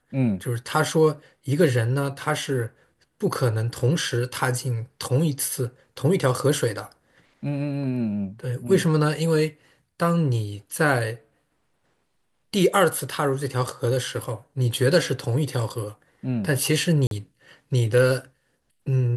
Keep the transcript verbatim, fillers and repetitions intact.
嗯就是他说一个人呢，他是不可能同时踏进同一次同一条河水的。嗯嗯嗯对，为嗯嗯什么呢？因为当你在第二次踏入这条河的时候，你觉得是同一条河，嗯。但其实你你的